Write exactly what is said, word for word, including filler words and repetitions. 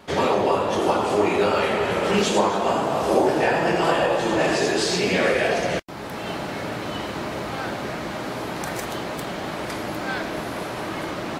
one oh one to one forty-nine, please walk up or down the aisle to exit the seating area.